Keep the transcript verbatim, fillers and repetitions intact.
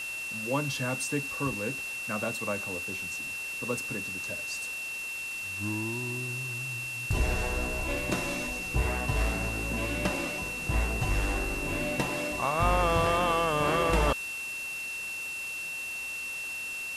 one chapstick per lip. Now that's what I call efficiency. But let's put it to the test. Ah.